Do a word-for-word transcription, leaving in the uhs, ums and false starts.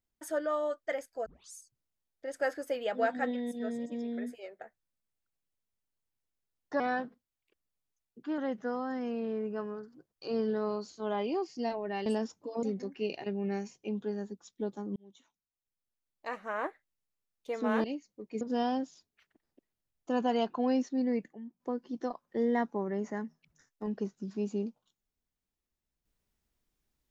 solo tres cosas. Tres cosas que usted diría, voy a cambiar sí o sí si soy Mm, presidenta. cada que reto de, digamos, en los horarios laborales, las cosas, siento Ujú. que algunas empresas explotan mucho. Ajá, ¿qué Son más? leyes, porque cosas trataría como de disminuir un poquito la pobreza, aunque es difícil.